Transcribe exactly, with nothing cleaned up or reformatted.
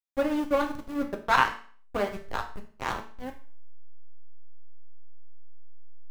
What are you going to do with the prize? When Doctor Callis